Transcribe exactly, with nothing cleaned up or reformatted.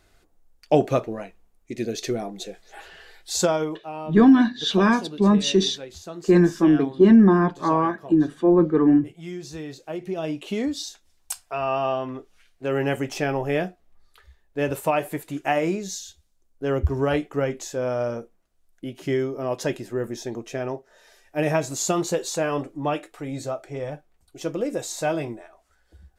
Oh, Purple Rain. He did those two albums here. So, um, jonge slaatsplantjes kennen van begin maart aan in de volle groen. It uses A P I E Qs. Um, they're in every channel here. They're the five fifty A's. They're a great, great uh, E Q, and I'll take you through every single channel. And it has the Sunset Sound mic pre's up here, which I believe they're selling now.